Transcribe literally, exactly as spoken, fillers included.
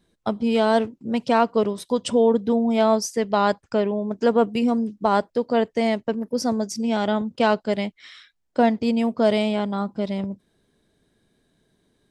अभी यार मैं क्या करूँ, उसको छोड़ दूं या उससे बात करूं? मतलब अभी हम बात तो करते हैं पर मेरे को समझ नहीं आ रहा हम क्या करें, कंटिन्यू करें या ना करें।